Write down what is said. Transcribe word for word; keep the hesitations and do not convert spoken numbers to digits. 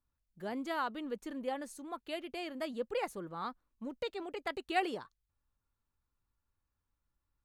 கஞ்சா, அபின் வெச்சிருந்தியான்னு சும்மா கேட்டுட்டே இருந்தா எப்டியா சொல்வான்? முட்டிக்கு முட்டி தட்டி கேளுயா?